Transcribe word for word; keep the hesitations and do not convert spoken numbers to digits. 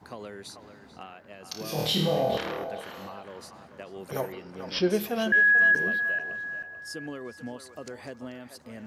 colors uh, as well. Different models that will vary in Je vais faire un... Similar with most other headlamps and